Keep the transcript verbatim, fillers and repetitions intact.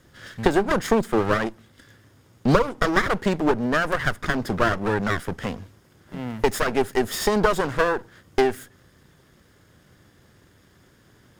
Because if we're truthful, right, mo a lot of people would never have come to God were it not for pain. Mm. It's like if, if sin doesn't hurt, if